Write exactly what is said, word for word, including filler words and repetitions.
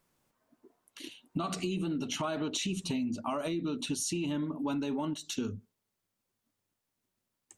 Not even the tribal chieftains are able to see him when they want to.